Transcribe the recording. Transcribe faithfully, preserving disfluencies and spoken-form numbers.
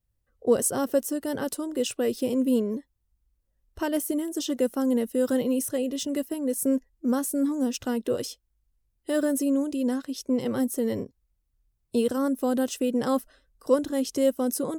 U S A verzögern Atomgespräche in Wien. Palästinensische Gefangene führen in israelischen Gefängnissen Massenhungerstreik durch. Hören Sie nun die Nachrichten im Einzelnen. Iran fordert Schweden auf, Grundrechte von zu